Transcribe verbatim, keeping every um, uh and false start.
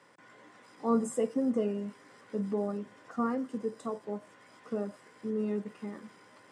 On the second day, the boy climbed to the top of cliff near the camp.